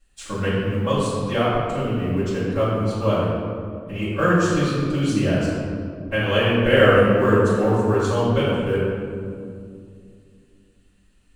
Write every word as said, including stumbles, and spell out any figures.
for making the most of the opportunity which had come his way, and he urged his enthusiasm, and laid it bare in words more for his own benefit